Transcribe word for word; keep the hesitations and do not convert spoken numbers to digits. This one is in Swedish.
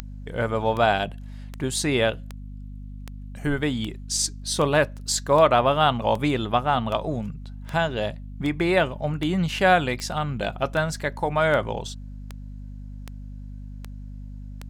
över vår värld. Du ser hur vi så lätt skadar varandra och vill varandra ont. Herre, vi ber om din kärleksande, att den ska komma över oss.